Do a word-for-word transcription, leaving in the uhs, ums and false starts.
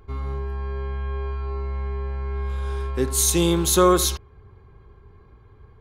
It seems so strange.